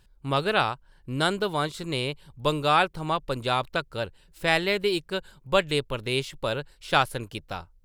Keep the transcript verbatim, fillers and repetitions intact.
मगरा, नंद वंश ने बंगाल थमां पंजाब तक्कर फैले दे इक बड्डे प्रदेश पर शासन कीता।